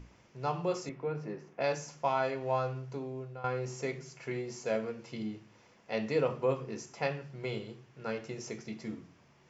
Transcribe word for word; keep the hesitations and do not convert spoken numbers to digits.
Number sequence is S five one two nine six three seven T and date of birth is tenth May nineteen sixty two.